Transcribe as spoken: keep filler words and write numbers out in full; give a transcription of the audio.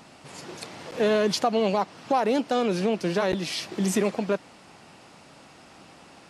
É, eles estavam há quarenta anos juntos já, eles, eles iriam completar